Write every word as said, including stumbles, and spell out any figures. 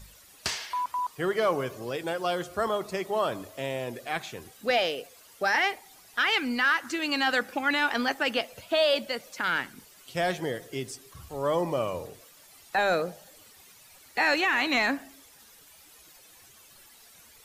Here we go with Late Night Liars promo, take one, and action. Wait, what? I am not doing another porno unless I get paid this time. Cashmere, it's promo. Oh. Oh, yeah, I know.